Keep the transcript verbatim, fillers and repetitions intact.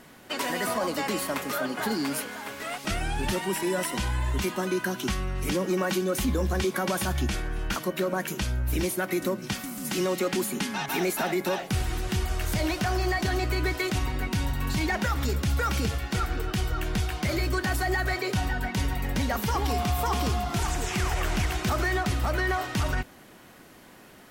I just want you to do something for me, please. Put your pussy yourself, put it on the cocky. You know, imagine you sit down on the Kawasaki. Cock up your body, see me slap it up. Skin out your pussy, see me stab it up. Send me down in a your nitty-gritty. She a broke it, broke it. Belly good as well already. Me a fuck it, fuck it. Hubble up, hubble up.